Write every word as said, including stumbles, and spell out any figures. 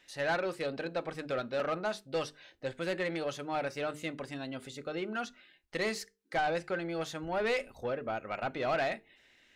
Será reducido un treinta por ciento durante dos rondas. dos. Después de que el enemigo se mueva recibirá un cien por ciento de daño físico de himnos. tres. Cada vez que un enemigo se mueve... Joder, va, va rápido ahora, ¿eh?